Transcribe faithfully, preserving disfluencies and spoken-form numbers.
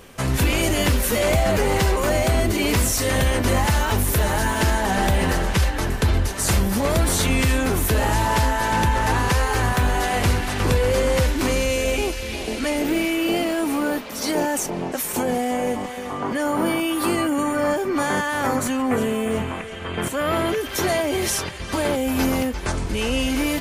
Afraid, knowing you were miles away from the place where you needed